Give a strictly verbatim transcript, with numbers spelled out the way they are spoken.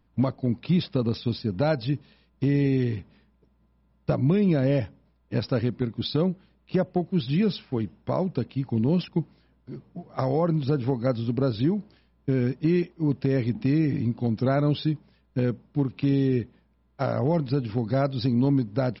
uma conquista da sociedade, e tamanha é esta repercussão que há poucos dias foi pauta aqui conosco a Ordem dos Advogados do Brasil eh, e o T R T encontraram-se eh, porque a Ordem dos Advogados, em nome da